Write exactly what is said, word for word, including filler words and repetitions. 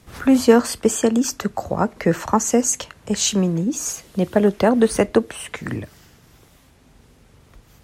Plusieurs spécialistes croient que Francesc Eiximenis n'est pas l'auteur de cet opuscule.